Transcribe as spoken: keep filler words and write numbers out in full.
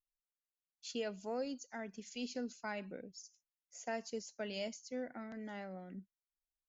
She avoids artificial fibers, such as polyester or nylon.